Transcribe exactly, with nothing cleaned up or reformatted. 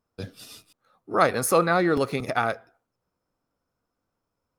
Right. And so now you're looking at